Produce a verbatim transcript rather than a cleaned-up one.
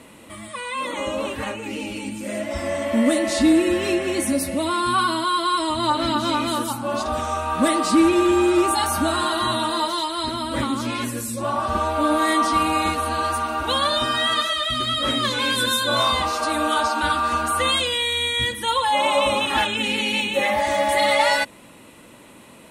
When Jesus washed, when Jesus washed, when Jesus washed, when Jesus washed, when Jesus washed, He washed my sins away.